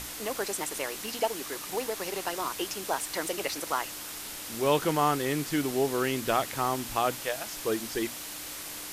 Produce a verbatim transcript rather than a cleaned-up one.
No purchase necessary. V G W Group. Void where prohibited by law. eighteen plus. Terms and conditions apply. Welcome on into the Wolverine dot com podcast. Clayton Safe